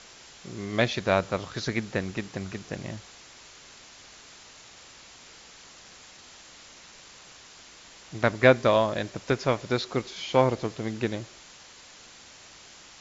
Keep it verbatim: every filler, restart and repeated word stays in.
ماشي، ده ده رخيصة جدا جدا جدا يعني. ده بجد اه، انت بتدفع في ديسكورد في الشهر تلتمية جنيه.